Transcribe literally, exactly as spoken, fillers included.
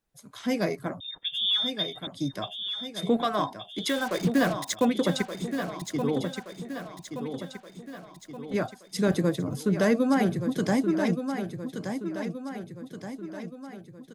その海外から、海外から聞いた。そこかな。一応なんか行くなら口コミとかチェックするならいいけど、いや、違う違う違う。それだいぶ前に、ほんとだいぶ前に、ほんとだいぶ前に、ほんとだいぶ前に、ほんとだいぶ前に、ほんとだいぶ前に、ほんと